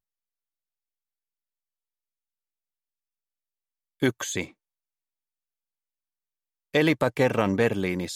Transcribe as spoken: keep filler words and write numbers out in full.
Yksi. Elipä kerran Berliinissä.